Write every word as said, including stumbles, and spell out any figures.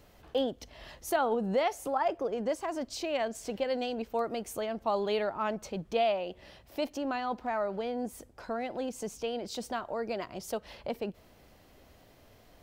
eight. So this likely, this has a chance to get a name before it makes landfall later on today. fifty mile per hour winds currently sustained. It's just not organized. So if it